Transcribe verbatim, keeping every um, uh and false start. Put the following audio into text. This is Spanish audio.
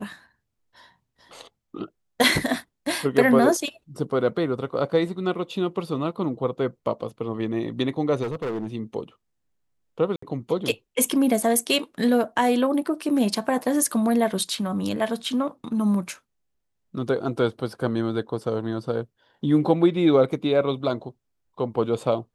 Porque Pero no, podría- sí. se podría pedir otra cosa. Acá dice que un arroz chino personal con un cuarto de papas, pero no viene, viene con gaseosa, pero viene sin pollo. Pero viene con Es pollo. que, es que mira, ¿sabes qué? Lo, ahí lo único que me echa para atrás es como el arroz chino. A mí el arroz chino no mucho. No te- entonces, pues cambiemos de cosa, a ver, vamos a ver. Y un combo individual que tiene arroz blanco con pollo asado.